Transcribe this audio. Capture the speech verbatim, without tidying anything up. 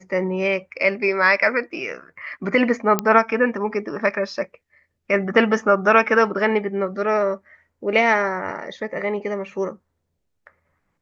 مستنياك قلبي معاك. عارفه انت بتلبس نظاره كده، انت ممكن تبقى فاكره الشكل. كانت بتلبس نظاره كده وبتغني بالنظاره، ولها شويه اغاني كده مشهوره.